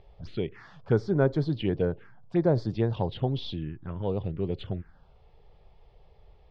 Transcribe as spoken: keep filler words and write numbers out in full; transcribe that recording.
岁，可是呢，就是觉得这段时间好充实，然后有很多的冲。